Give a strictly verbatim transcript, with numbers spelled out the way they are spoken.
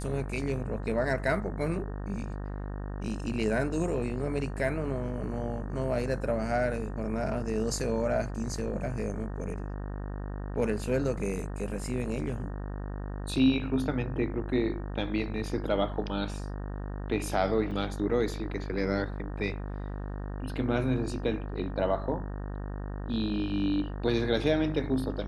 son aquellos los que van al campo, pues, ¿no? Y, y, y le dan duro, y un americano no, no, no va a ir a trabajar jornadas de doce horas, quince horas, digamos, por el, por el sueldo que, que reciben ellos, ¿no? Sí, justamente creo que también ese trabajo más pesado y más duro es el que se le da a gente pues, que más necesita el, el trabajo. Y pues desgraciadamente justo también